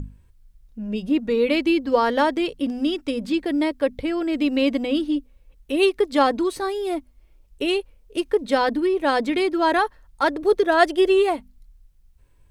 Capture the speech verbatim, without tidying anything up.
मिगी बेह्ड़े दी दोआला दे इन्नी तेजी कन्नै कट्ठे होने दी मेद नेईं ही! एह् इक जादू साहीं ऐ! एह् इक जादूई राजड़े द्वारा अद्भुत राजगीरी ऐ!